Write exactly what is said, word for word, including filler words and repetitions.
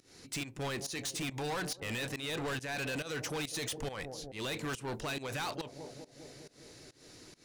eighteen points, sixteen boards, and Anthony Edwards added another twenty-six points. The Lakers were playing without LeBron.